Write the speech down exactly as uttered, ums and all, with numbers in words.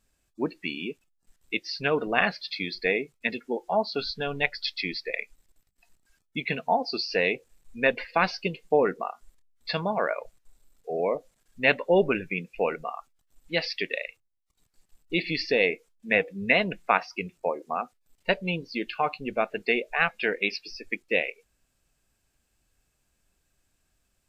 would be, it snowed last Tuesday and it will also snow next Tuesday. You can also say med fasken folma, tomorrow, or neb obelvin folma, yesterday. If you say med nen fasken folma, that means you're talking about the day after a specific day.